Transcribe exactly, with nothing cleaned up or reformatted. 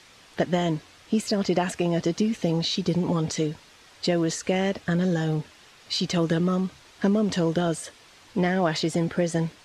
But then he started asking her to do things she didn't want to. Jo was scared and alone. She told her mum. Her mum told us. Now Ash is in prison.